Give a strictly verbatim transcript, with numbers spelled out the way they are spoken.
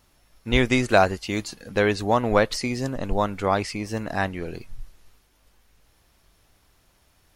Near these latitudes, there is one wet season and one dry season annually.